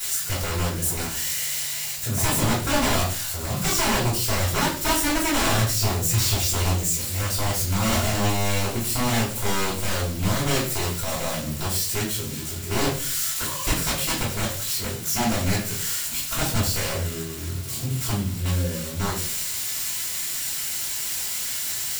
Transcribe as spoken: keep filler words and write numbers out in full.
方なんですが、その先生、日本では赤ちゃんの時から本当にさまざまなワクチンを接種しているんですよね。そうですね。あのうちの子が生まれてから母子手帳を見るときを手が切ったワクチンが打つんだねってびっくりしましたよ。本当にね、もう